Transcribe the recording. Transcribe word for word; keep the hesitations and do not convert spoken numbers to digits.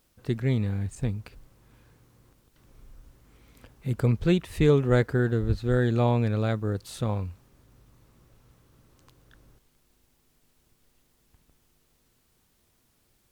Tigrina, I think. A complete field record of his very long and elaborate song.